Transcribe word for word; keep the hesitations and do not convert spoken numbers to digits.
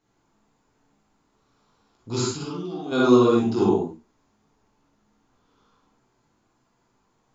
гастрономия моя голова винтом